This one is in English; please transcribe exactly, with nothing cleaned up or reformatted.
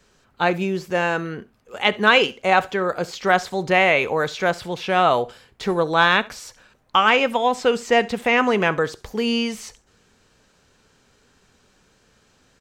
I've used them at night after a stressful day or a stressful show to relax. I have also said to family members, please